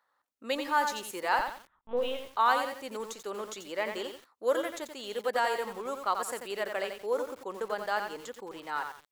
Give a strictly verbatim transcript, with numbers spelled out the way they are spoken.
மின்ஹாஜ் சிரார் முயில் ஆயிரத்தி நூற்றி தொன்னூற்றி இரண்டில் ஒரு லட்சத்தி இருபதாயிரம் முழு கவச வீரர்களை போருக்கு கொண்டு வந்தார் என்று கூறினார்.